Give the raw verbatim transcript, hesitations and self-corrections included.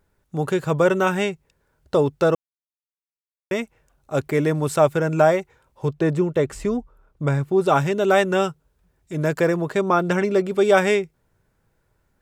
मूंखे ख़बर नाहे त उतर में अकेले मुसाफ़िरनि लाइ हुते जूं टैक्सियूं महफ़ूज़ आहिनि अलाइ न। इन करे मूंखे मांधाणी लॻी पई आहे।